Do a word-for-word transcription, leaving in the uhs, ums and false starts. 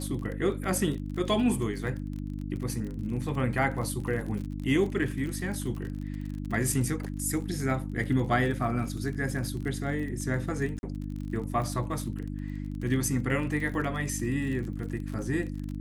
açúcar. Eu, assim, eu tomo os dois, vai. Tipo assim, não estou falando que ah, com açúcar é ruim. Eu prefiro sem açúcar. Mas assim, se eu, se eu precisar... É que meu pai, ele fala, não, se você quiser sem açúcar, você vai, você vai fazer, então. Eu faço só com açúcar. Eu digo assim, pra eu não ter que acordar mais cedo, pra ter que fazer,